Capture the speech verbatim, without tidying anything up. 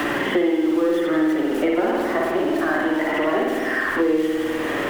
the worst rain ever happening uh, in Adelaide, with